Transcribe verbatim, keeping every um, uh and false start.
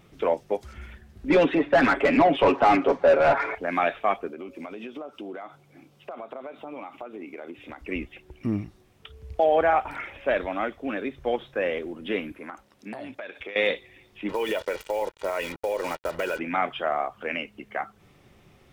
purtroppo, di un sistema che non soltanto per le malefatte dell'ultima legislatura stava attraversando una fase di gravissima crisi. Mm. Ora servono alcune risposte urgenti, ma non perché si voglia per forza imporre una tabella di marcia frenetica,